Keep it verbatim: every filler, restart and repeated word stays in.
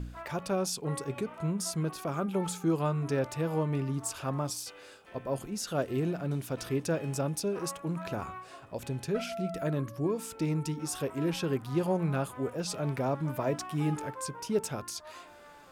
Katars und Ägyptens mit Verhandlungsführern der Terrormiliz Hamas. Ob auch Israel einen Vertreter entsandte, ist unklar. Auf dem Tisch liegt ein Entwurf, den die israelische Regierung nach U S-Angaben weitgehend akzeptiert hat.